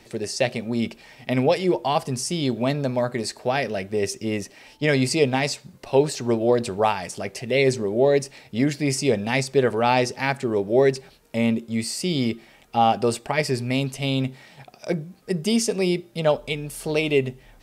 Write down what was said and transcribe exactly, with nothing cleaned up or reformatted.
for the second week. And what you often see when the market is quiet like this is, you know, you see a nice post rewards rise. Like today is rewards. You usually see a nice bit of rise after rewards, and you see uh, those prices maintain a, a decently, you know, inflated